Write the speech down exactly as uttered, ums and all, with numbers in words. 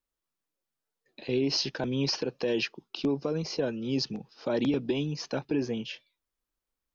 É este caminho estratégico que o valencianismo faria bem em estar presente.